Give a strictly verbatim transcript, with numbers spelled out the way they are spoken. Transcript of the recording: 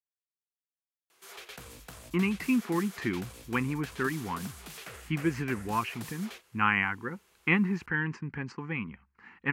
In eighteen forty-two, when he was thirty-one, he visited Washington, Niagara, and his parents in Pennsylvania, and